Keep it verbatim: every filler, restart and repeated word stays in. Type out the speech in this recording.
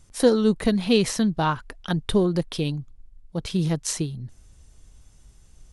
Sir Lucan hastened back and told the king what he had seen.